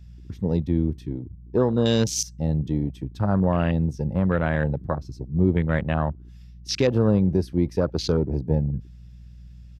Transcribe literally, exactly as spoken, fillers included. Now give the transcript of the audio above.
unfortunately, due to illness and due to timelines, and Amber and I are in the process of moving right now, scheduling this week's episode has been